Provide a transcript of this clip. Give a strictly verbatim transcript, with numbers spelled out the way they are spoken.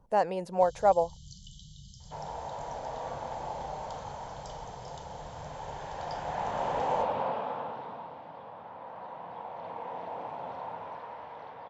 That means more trouble.